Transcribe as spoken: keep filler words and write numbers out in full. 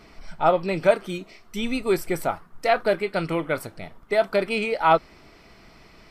आप अपने घर की टीवी को इसके साथ टैप करके कंट्रोल कर सकते हैं। टैप करके ही आप